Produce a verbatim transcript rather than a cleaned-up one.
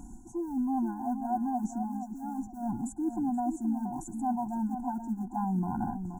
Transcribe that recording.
Two monarch of our nations, yours bearing, escaping a mouse and nobles, assembled on the couch of the dying monarch.